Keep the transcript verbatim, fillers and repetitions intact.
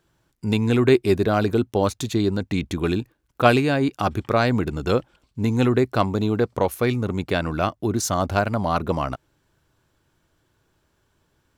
നിങ്ങളുടെ എതിരാളികൾ പോസ്റ്റ് ചെയ്യുന്ന ട്വീറ്റുകളിൽ കളിയായി അഭിപ്രായമിടുന്നത് നിങ്ങളുടെ കമ്പനിയുടെ പ്രൊഫൈൽ നിർമ്മിക്കാനുള്ള ഒരു സാധാരണ മാർഗമാണ്.